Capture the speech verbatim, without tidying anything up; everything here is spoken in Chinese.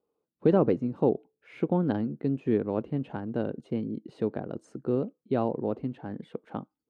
回到北京后，施光南根据罗天禅的建议修改了此歌，邀罗天禅首唱。